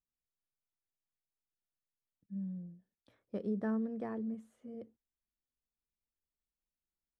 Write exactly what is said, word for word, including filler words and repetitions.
Hmm. Ya idamın gelmesi